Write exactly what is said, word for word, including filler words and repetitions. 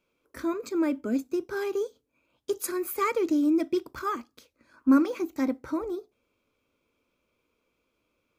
Come to my birthday party? It's on Saturday in the big park. Mommy has got a pony.